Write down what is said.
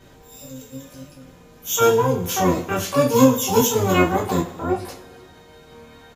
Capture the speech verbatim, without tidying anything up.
Шалунь, Шой, а что делать, если не работает пульт?